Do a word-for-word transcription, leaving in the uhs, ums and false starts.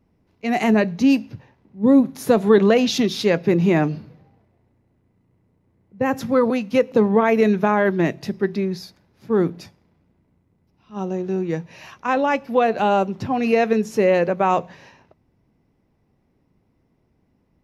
and, and a deep roots of relationship in him. That's where we get the right environment to produce fruit. Hallelujah. I like what um, Tony Evans said about